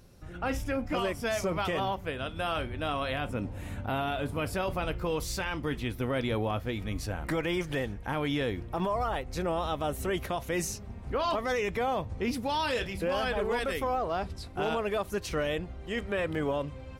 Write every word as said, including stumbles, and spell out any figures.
I still can't say it without laughing. No, no, it hasn't. Uh, it was myself and, of course, Sam Bridges, the radio wife. Evening, Sam. Good evening. How are you? I'm all right. Do you know what? I've had three coffees. Oh, I'm ready to go. He's wired. He's yeah, wired already. One before I left. One uh, when I got off the train. You've made me one.